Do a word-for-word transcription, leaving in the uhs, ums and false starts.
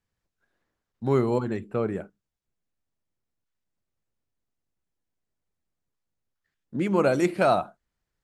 Muy buena historia. Mi moraleja.